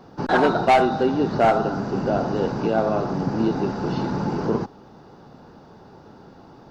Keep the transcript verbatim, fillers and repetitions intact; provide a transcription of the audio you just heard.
हज़रत क़ारी तय्यब साहब रहमतुल्लाह अलैह की आवाज़ में नीयत खुशी